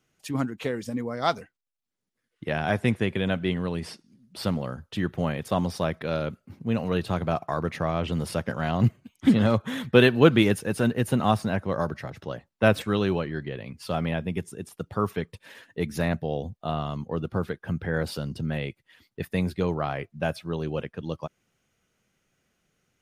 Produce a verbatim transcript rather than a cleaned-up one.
two hundred carries anyway either. Yeah, I think they could end up being really s- similar to your point. It's almost like uh, we don't really talk about arbitrage in the second round, you know, but it would be. It's it's an it's an Austin Ekeler arbitrage play. That's really what you're getting. So I mean, I think it's it's the perfect example um, or the perfect comparison to make. If things go right, that's really what it could look like.